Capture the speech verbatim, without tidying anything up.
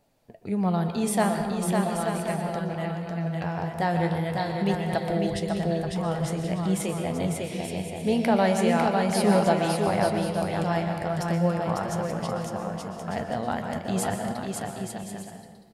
Jumala on isä, isä, isä, tämmöinen, tämmöinen ää, täydellinen mittapuu sille isille. Niin minkälaisia suuntaviivoja tai minkälaista voimaa sä voisit ajatella, että isät, isät, isät.